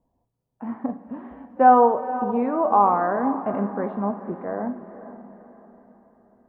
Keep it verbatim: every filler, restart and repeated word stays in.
So you are an inspirational speaker.